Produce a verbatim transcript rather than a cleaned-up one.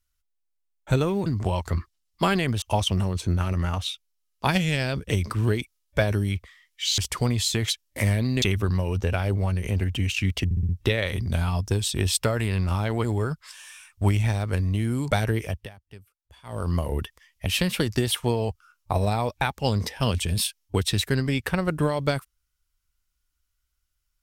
Hello and welcome. My name is also known as Anonymous. I have a great battery twenty-six and saver mode that I want to introduce you to today. Now, this is starting in Iowa where we have a new battery adaptive power mode. Essentially, this will allow Apple Intelligence, which is going to be kind of a drawback